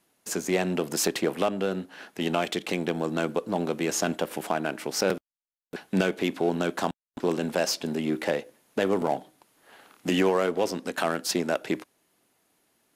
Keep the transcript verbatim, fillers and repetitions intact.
This is the end of the City of London. The United Kingdom will no longer be a centre for financial services. No people, no companies will invest in the U K. They were wrong. The euro wasn't the currency that people